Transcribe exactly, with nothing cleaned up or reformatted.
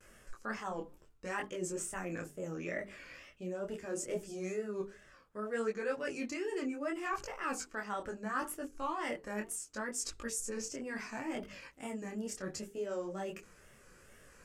for help, that is a sign of failure, you know, because if you were really good at what you do, then you wouldn't have to ask for help. And that's the thought that starts to persist in your head. And then you start to feel like